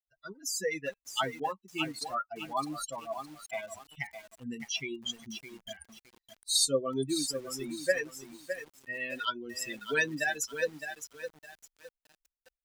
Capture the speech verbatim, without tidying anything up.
I'm going to say that I want the game to start, I want to start off as a cat, and then change to a bat. So what I'm going to do is I'm going to say events, and I'm going to say when that is when that is when that is when.